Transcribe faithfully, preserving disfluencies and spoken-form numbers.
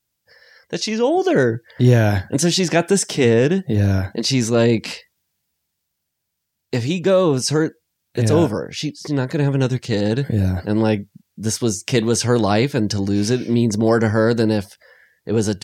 that she's older. Yeah. And so she's got this kid. Yeah. And she's like, if he goes, her, it's yeah. over. She's not going to have another kid. Yeah. And like, this was kid was her life, and to lose it means more to her than if it was a